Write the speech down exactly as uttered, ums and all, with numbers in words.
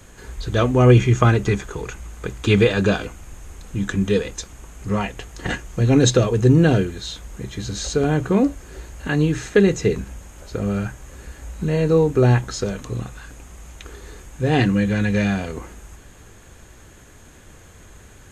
So don't worry if you find it difficult, but give it a go. You can do it. Right, we're going to start with the nose, which is a circle, and you fill it in. So a little black circle like that. Then we're going to go